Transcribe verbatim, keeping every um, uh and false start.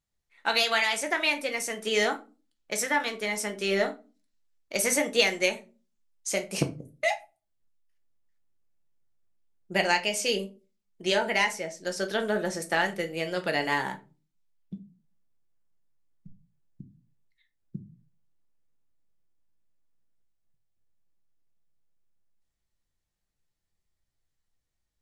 Ok, bueno, ese también tiene sentido. Ese también tiene sentido. Ese se entiende. Se entiende. ¿Verdad que sí? Dios gracias. Los otros no los estaba entendiendo para nada.